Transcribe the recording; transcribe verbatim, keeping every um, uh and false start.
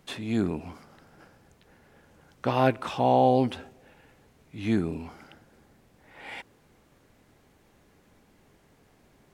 to you. God called you.